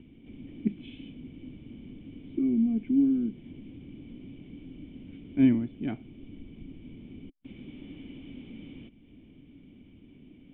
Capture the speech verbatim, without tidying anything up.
So much work. Anyways, yeah.